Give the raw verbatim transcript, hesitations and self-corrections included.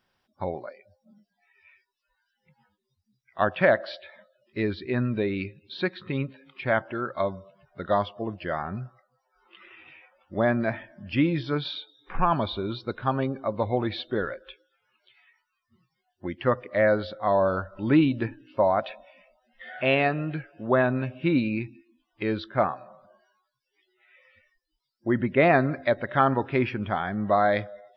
holy. Our text is in the sixteenth chapter of the Gospel of John, when Jesus promises the coming of the Holy Spirit. We took as our lead thought, "and when He is come." We began at the convocation time by